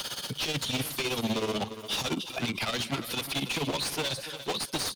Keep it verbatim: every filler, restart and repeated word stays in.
Should you feel more hope and encouragement for the future? What's the what's the